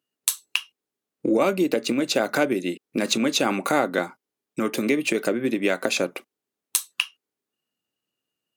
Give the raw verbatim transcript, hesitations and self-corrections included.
Wagita kimwe kya kabiri na kimwe kya mukaaga notunga ebicweka bibiri bya kashatu.